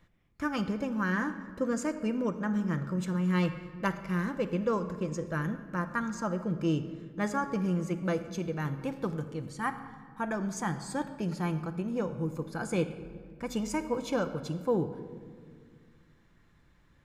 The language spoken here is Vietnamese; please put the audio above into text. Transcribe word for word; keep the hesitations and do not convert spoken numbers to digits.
Theo ngành thuế Thanh Hóa, thu ngân sách quý một năm hai nghìn không trăm hai mươi hai đạt khá về tiến độ thực hiện dự toán và tăng so với cùng kỳ là do tình hình dịch bệnh trên địa bàn tiếp tục được kiểm soát, hoạt động sản xuất kinh doanh có tín hiệu hồi phục rõ rệt, các chính sách hỗ trợ của chính phủ